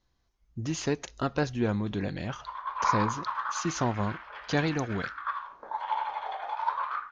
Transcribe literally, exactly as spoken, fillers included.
dix-sept impasse du Hameau de la Mer, treize, six cent vingt, Carry-le-Rouet